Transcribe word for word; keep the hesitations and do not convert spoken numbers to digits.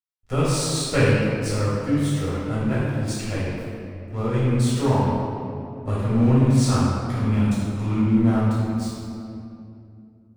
Thus spake Zarathustra, and Necklace Cave, glowing and strong, like a morning sun coming out of the gloomy mountains.